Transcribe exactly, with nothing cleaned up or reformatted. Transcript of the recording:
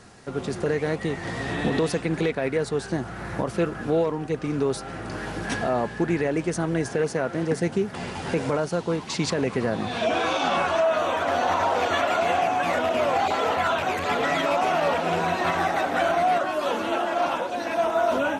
कुछ इस तरह का है कि वो दो सेकंड के लिए एक आइडिया सोचते हैं और फिर वो और उनके तीन दोस्त पूरी रैली के सामने इस तरह से आते हैं जैसे कि एक बड़ा सा कोई शीशा लेके जा रहे हैं।